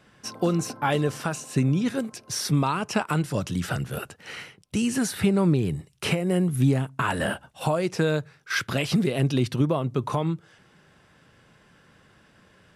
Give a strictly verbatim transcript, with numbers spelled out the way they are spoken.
uns eine faszinierend smarte Antwort liefern wird. Dieses Phänomen kennen wir alle. Heute sprechen wir endlich drüber und bekommen